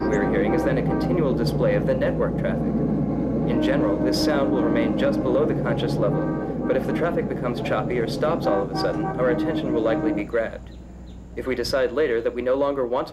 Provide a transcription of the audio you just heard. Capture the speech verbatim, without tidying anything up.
we're hearing is then a continual display of the network traffic. In general, this sound will remain just below the conscious level, but if the traffic becomes choppy or stops all of a sudden, our attention will likely be grabbed. If we decide later that we no longer want to